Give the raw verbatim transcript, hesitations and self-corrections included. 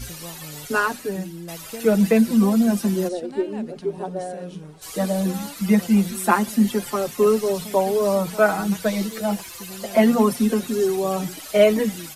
snart øh, fjorten femten måneder, som vi har været igennem, og det har været, det har været virkelig sejt, synes jeg, for både vores borgere, børn, forældre, alle vores idrætsudøvere, alle